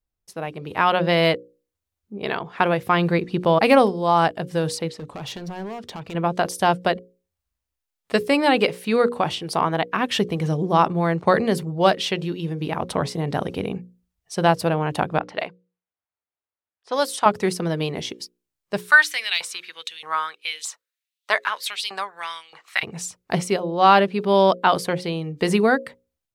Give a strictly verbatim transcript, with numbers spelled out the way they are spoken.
so that I can be out of it? You know, how do I find great people? I get a lot of those types of questions. I love talking about that stuff. But the thing that I get fewer questions on that I actually think is a lot more important is what should you even be outsourcing and delegating? So that's what I want to talk about today. So let's talk through some of the main issues. The first thing that I see people doing wrong is they're outsourcing the wrong things. I see a lot of people outsourcing busy work